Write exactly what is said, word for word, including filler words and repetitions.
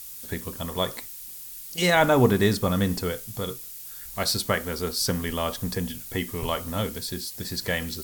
people are kind of like, yeah, I know what it is, but I'm into it. But I suspect there's a similarly large contingent of people who are like, no, this is this is games